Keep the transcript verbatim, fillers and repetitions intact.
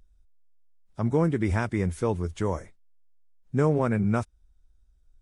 I'm going to be happy and filled with joy. No one and nothing.